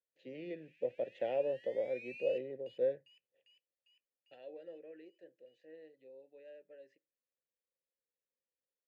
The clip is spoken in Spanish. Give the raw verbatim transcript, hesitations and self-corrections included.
chill, pues parchados, tomamos alguito ahí, no sé. Ah, bueno, bro, listo. Entonces yo voy a ver para decir.